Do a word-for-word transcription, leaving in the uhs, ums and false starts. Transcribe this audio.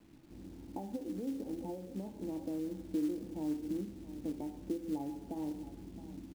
I hope this encourages more Singaporeans to lead healthy, productive lifestyles.